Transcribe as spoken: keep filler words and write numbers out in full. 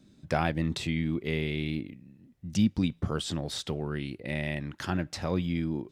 dive into a deeply personal story and kind of tell you